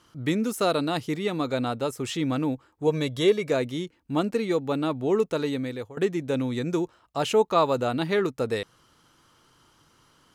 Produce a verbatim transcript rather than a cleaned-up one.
ಬಿಂದುಸಾರನ ಹಿರಿಯ ಮಗನಾದ ಸುಶೀಮನು ಒಮ್ಮೆ ಗೇಲಿಗಾಗಿ ಮಂತ್ರಿಯೊಬ್ಬನ ಬೋಳು ತಲೆಯ ಮೇಲೆ ಹೊಡೆದಿದ್ದನು ಎಂದು ಅಶೋಕಾವದಾನ ಹೇಳುತ್ತದೆ.